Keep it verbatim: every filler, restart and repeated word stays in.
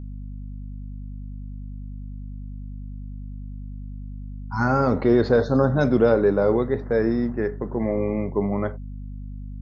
Ah, ok, o sea, eso no es natural, el agua que está ahí, que es como un, como una